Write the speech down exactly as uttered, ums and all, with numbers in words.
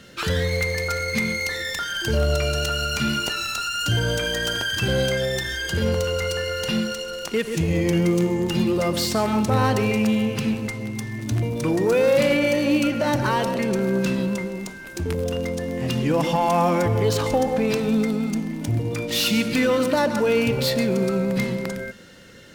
If you love somebody the way that I do, and your heart is hoping she feels that way too,